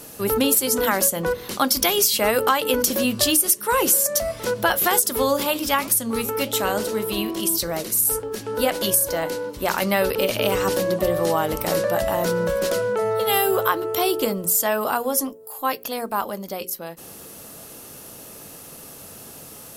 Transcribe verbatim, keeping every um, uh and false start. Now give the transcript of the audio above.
With me, Susan Harrison. On today's show, I interview Jesus Christ. But first of all, Hayley Danks and Ruth Goodchild review Easter eggs. Yep, Easter. Yeah, I know it, it happened a bit of a while ago, but, um, you know, I'm a pagan, so I wasn't quite clear about when the dates were.